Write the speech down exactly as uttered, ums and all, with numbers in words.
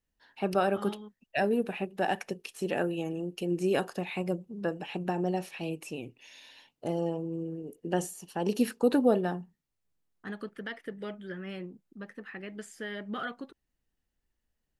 بحب اقرا كتب اه. كتير قوي وبحب اكتب كتير قوي، يعني يمكن دي اكتر حاجة ب- بحب اعملها في حياتي يعني. أم، بس فليكي في الكتب ولا؟ انا كنت بكتب برضو زمان، بكتب حاجات، بس بقرا كتب